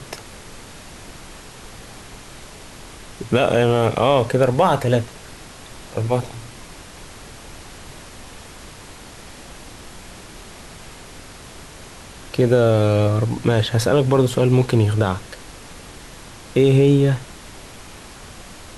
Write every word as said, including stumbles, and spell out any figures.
لا انا اه كده اربعة تلاتة. اربعة. كده أرب- ماشي، هسألك برضو سؤال ممكن يخدعك. ايه هي